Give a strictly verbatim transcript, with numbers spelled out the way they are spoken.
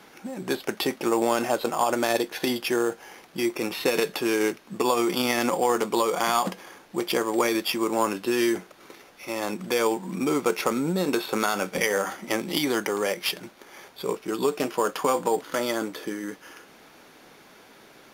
This particular one has an automatic feature. You can set it to blow in or to blow out, whichever way that you would want to do, and they'll move a tremendous amount of air in either direction. So if you're looking for a twelve volt fan to